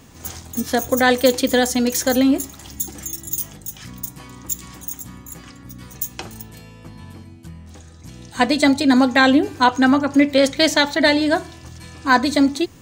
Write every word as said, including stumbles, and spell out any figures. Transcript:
इन सबको डाल के अच्छी तरह से मिक्स कर लेंगे। आधी चमची नमक डाल रही हूँ, आप नमक अपने टेस्ट के हिसाब से डालिएगा। आधी चमची